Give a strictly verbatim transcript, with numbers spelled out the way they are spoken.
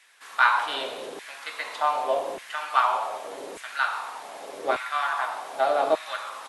ปากทีตรงที่เป็นช่องลบช่องเว้าสำหรับวางท่อนะครับแล้วเราก็กด